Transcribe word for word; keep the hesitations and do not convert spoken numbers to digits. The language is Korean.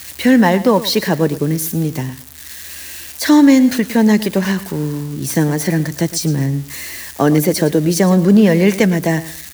별 말도 없이 가버리곤 했습니다. 처음엔 불편하기도 하고 이상한 사람 같았지만 어느새 저도 미장원 문이 열릴 때마다